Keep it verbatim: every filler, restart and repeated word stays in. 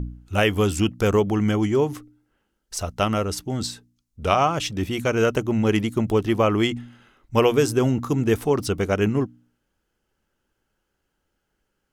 L-ai văzut pe robul meu Iov? Satan a răspuns: da, și de fiecare dată când mă ridic împotriva lui, mă lovesc de un câmp de forță pe care nu-l